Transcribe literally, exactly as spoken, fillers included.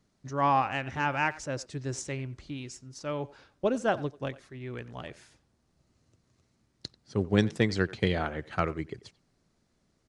draw and have access to the same piece. And so what does that look like for you in life? So when things are chaotic, how do we get through?